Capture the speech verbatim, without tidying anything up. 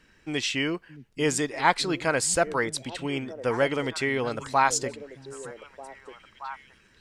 in the shoe is it actually kind of separates between the regular material and the plastic.